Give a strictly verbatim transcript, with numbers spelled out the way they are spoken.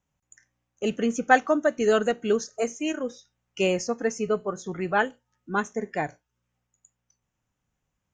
El principal competidor de Plus es Cirrus, que es ofrecido por su rival, Mastercard.